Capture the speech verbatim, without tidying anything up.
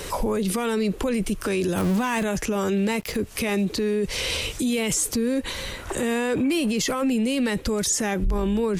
hogy valami politikailag váratlan, meghökkentő, ijesztő. Mégis ami Németországban most